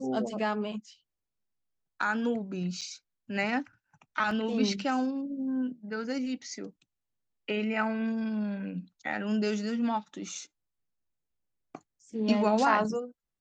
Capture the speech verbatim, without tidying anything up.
antigamente? Anubis, né? Anubis, Sim. que é um deus egípcio. Ele é um... era um deus dos mortos. Sim, aí, Igual no o Hades. caso,